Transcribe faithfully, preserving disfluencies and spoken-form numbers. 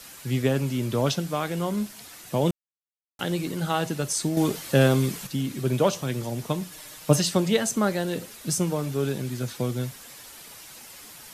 Wie werden die in Deutschland wahrgenommen? Bei uns einige Inhalte dazu, ähm, die über den deutschsprachigen Raum kommen. Was ich von dir erstmal gerne wissen wollen würde in dieser Folge: